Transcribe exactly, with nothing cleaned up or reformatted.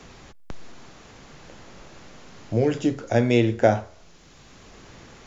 мультик амелька